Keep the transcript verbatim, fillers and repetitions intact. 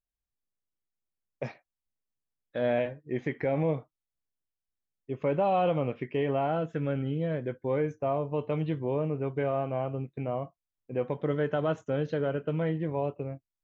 É, e ficamos. E foi da hora, mano. Fiquei lá semaninha, e depois tal, voltamos de boa, não deu B O nada no final. E deu pra aproveitar bastante, agora estamos aí de volta, né?